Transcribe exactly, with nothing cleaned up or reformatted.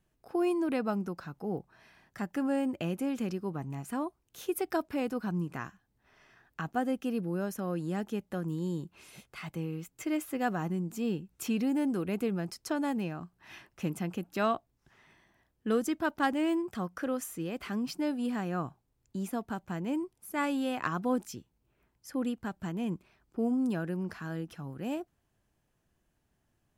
코인 노래방도 가고 가끔은 애들 데리고 만나서 키즈 카페에도 갑니다. 아빠들끼리 모여서 이야기했더니 다들 스트레스가 많은지 지르는 노래들만 추천하네요. 괜찮겠죠? 로지파파는 더크로스의 당신을 위하여, 이서파파는 싸이의 아버지, 소리파파는 봄, 여름, 가을, 겨울의